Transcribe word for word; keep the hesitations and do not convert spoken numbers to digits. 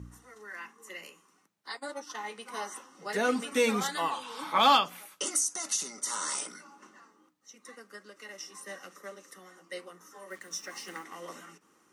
That's where we're at today. I'm a little shy because what them things are rough. Inspection time. She took a good look at it. She said acrylic toe on the big one, full reconstruction on all of them.